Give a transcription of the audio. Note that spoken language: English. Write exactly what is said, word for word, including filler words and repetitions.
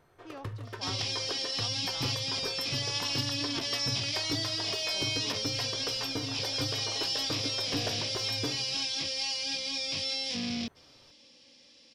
He often follows